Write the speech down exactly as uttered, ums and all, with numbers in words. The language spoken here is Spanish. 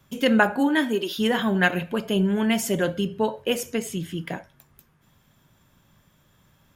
Existen vacunas dirigidas a una respuesta inmune serotipo específica.